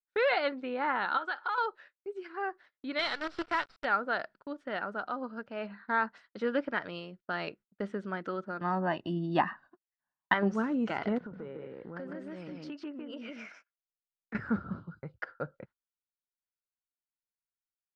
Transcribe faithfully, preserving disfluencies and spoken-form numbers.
threw it in the air. I was like, oh, yeah, you know, and then she catched it. I was like, caught it. I was like, oh, okay. And she was looking at me like, this is my daughter. And I was like, yeah, I'm Why are you scared. scared of it? Because this is cheeky. Oh my god.